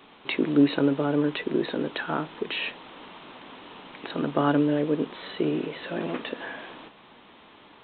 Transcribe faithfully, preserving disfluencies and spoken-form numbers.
too loose on the bottom or too loose on the top, which it's on the bottom that I wouldn't see, so I want to